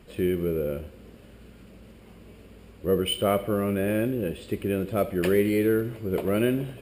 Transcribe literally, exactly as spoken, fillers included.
tube with a rubber stopper on the end. You stick it in the top of your radiator with it running.